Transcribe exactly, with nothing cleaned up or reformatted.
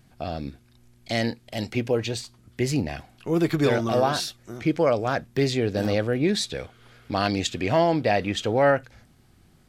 Um, and and people are just busy now. Or they could be a lot. Yeah. People are a lot busier than yeah. they ever used to. Mom used to be home. Dad used to work.